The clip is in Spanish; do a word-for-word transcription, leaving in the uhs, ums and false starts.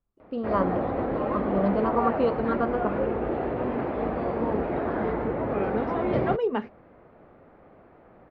Finlandia. Aunque yo no entiendo cómo es que yo estoy matando acá. Pero no sabía, no me imagino.